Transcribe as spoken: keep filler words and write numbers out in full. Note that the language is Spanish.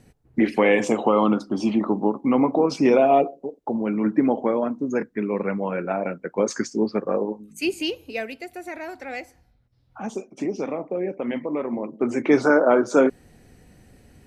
Y fue ese juego en específico, por, no me acuerdo si era como el último juego antes de que lo remodelaran. ¿Te acuerdas que estuvo cerrado? Sí, sí, y ahorita está cerrado otra vez. Ah, se- sigue cerrado todavía también por la remodelación. Pensé que esa, a esa